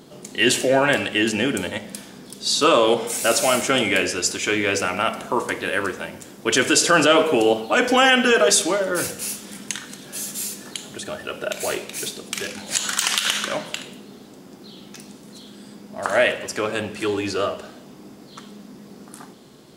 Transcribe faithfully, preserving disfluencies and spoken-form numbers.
is foreign and is new to me. So that's why I'm showing you guys this, to show you guys that I'm not perfect at everything. Which if this turns out cool, I planned it, I swear. I'm just gonna hit up that white just a bit more. There we go. All right, let's go ahead and peel these up.